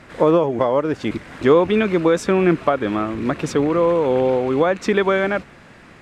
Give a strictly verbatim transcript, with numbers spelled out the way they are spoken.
O dos, a favor de Chile. Yo opino que puede ser un empate, más, más que seguro, o igual Chile puede ganar.